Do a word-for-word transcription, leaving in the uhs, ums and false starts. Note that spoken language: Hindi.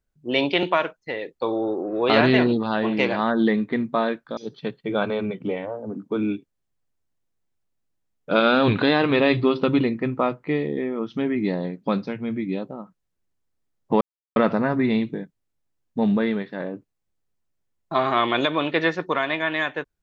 लिंकिन पार्क थे तो वो याद है अरे उनके भाई गाने। हाँ, लिंकिन पार्क का अच्छे अच्छे गाने निकले हैं बिल्कुल। अ, उनका यार मेरा एक दोस्त अभी लिंकिन पार्क के उसमें भी गया है, कॉन्सर्ट में भी गया था। हो रहा था ना अभी यहीं पे, मुंबई में शायद। हाँ हाँ, मतलब उनके जैसे पुराने गाने आते